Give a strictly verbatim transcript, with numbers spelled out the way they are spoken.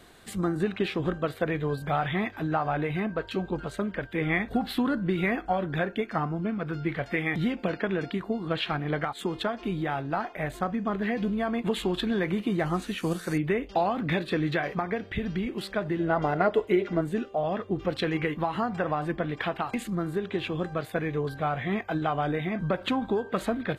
इस मंजिल के शोहर बरसरे रोजगार हैं, अल्लाह वाले हैं, बच्चों को पसंद करते हैं, खूबसूरत भी हैं और घर के कामों में मदद भी करते हैं। ये पढ़कर लड़की को गश आने लगा। सोचा कि या अल्लाह ऐसा भी मर्द है दुनिया में। वो सोचने लगी कि यहाँ से शोहर खरीदे और घर चली जाए, मगर फिर भी उसका दिल ना माना तो एक मंजिल और ऊपर चली गई। वहाँ दरवाजे पर लिखा था, इस मंजिल के शोहर बरसरे रोजगार हैं, अल्लाह वाले हैं, बच्चों को पसंद करते